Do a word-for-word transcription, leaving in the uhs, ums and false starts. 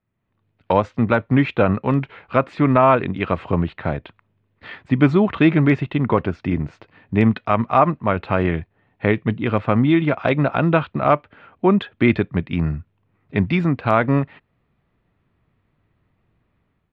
Austen bleibt nüchtern und rational in ihrer Frömmigkeit. Sie besucht regelmäßig den Gottesdienst, nimmt am Abendmahl teil, hält mit ihrer Familie eigene Andachten ab und betet mit ihnen. In diesen Tagen